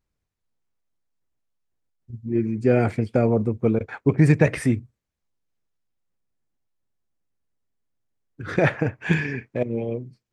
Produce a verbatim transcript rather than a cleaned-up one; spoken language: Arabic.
دي, دي, دي انا قفلتها برضه كلها، وكريزي تاكسي. آه،